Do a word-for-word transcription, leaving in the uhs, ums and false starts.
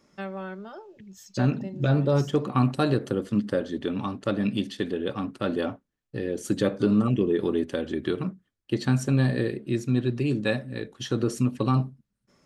var mı? Sıcak Ben deniz ben daha bölgesi. çok Antalya tarafını tercih ediyorum. Antalya'nın ilçeleri, Antalya e, sıcaklığından dolayı orayı tercih ediyorum. Geçen sene e, İzmir'i değil de e, Kuşadası'nı falan